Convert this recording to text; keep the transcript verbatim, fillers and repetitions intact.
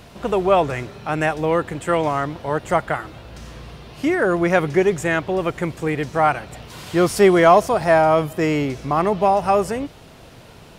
Look at the welding on that lower control arm or truck arm. Here we have a good example of a completed product. You'll see we also have the monoball housing,